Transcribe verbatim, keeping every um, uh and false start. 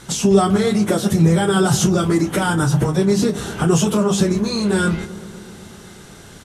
Sudamérica, o sea, le gana a las sudamericanas. Porque me dice, a nosotros nos eliminan.